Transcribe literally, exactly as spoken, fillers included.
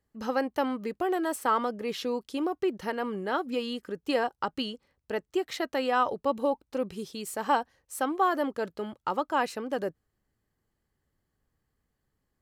भवन्तं विपणनसामग्रिषु किमपि धनं न व्ययीकृत्य अपि प्रत्यक्षतया उपभोक्तृभिः सह संवादं कर्तुम् अवकाशं ददत्।